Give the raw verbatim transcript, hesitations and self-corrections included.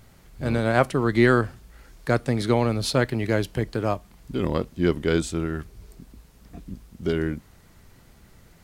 And then after Regier got things going in the second, you guys picked it up. You know what? You have guys that are, that are